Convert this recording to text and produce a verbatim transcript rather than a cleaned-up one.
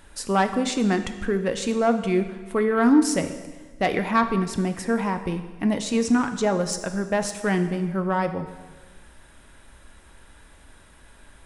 It's likely she meant to prove that she loved you for your own sake, that your happiness makes her happy, and that she is not jealous of her best friend being her rival.